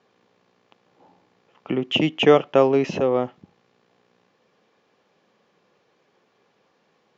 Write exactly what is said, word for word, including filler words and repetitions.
включи черта лысого